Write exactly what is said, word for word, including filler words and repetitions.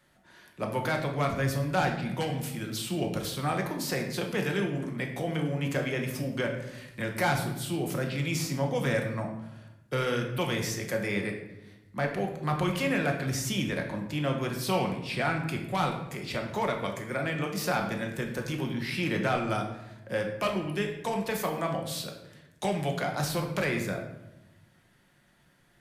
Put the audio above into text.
L'avvocato guarda i sondaggi gonfi del suo personale consenso e vede le urne come unica via di fuga nel caso il suo fragilissimo governo eh, dovesse cadere. Ma, po ma poiché nella clessidra, continua Guerzoni, c'è anche qualche, c'è ancora qualche granello di sabbia nel tentativo di uscire dalla eh, palude, Conte fa una mossa, convoca a sorpresa